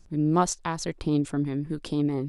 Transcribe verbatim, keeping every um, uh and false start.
We must ascertain from him who came in.